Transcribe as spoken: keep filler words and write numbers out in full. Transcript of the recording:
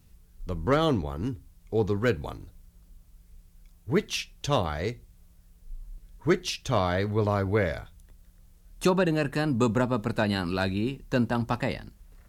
The brown one or the red one? Which tie, which tie will I wear? Coba dengarkan beberapa pertanyaan lagi tentang pakaian.